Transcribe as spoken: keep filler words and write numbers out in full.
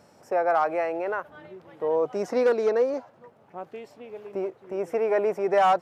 से अगर आगे आएंगे ना तो तीसरी गली है ना ये? हाँ तीसरी गली ती, तीसरी गली सीधे आज